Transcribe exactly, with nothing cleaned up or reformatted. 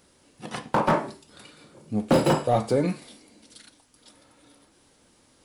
We'll put that in.